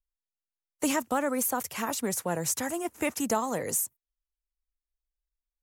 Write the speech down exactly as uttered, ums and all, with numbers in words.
They have buttery soft cashmere sweaters starting at fifty dollars.